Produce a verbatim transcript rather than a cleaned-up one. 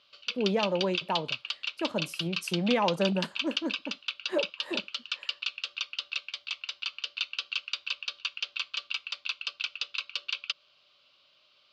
不一样的味道的，就很奇奇妙，真的。